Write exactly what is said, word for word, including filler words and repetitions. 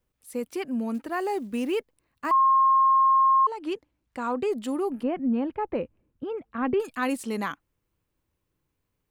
ᱥᱮᱪᱮᱫ ᱢᱚᱱᱛᱨᱟᱞᱚᱭ ᱵᱤᱨᱤᱫ ᱟᱨ ᱞᱟᱹᱜᱤᱫ ᱠᱟᱹᱣᱰᱤ ᱡᱩᱲᱩ ᱜᱮᱫ ᱧᱮᱞ ᱠᱟᱛᱮ ᱤᱧ ᱟᱹᱰᱤᱧ ᱟᱹᱲᱤᱥ ᱞᱮᱱᱟ ᱾